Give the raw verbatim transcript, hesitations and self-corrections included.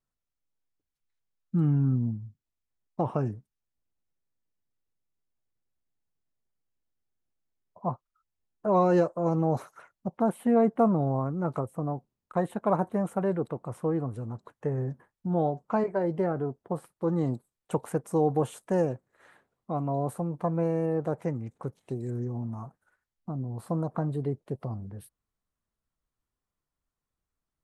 うん。あ、はい。あ、あ、いや、あの、私がいたのは、なんかその、会社から派遣されるとかそういうのじゃなくて、もう海外であるポストに直接応募して、あの、そのためだけに行くっていうような、あの、そんな感じで行ってたんです。